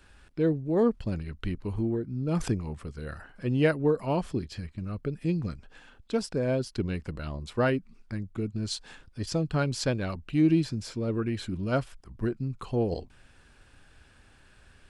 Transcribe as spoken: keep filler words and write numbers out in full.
There were plenty of people who were nothing over there, and yet were awfully taken up in England, just as, to make the balance right, thank goodness, they sometimes sent out beauties and celebrities who left the Britain cold.